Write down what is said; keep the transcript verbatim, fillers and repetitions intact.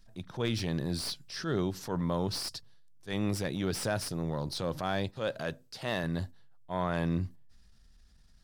equation is true for most things that you assess in the world. So if I put a ten on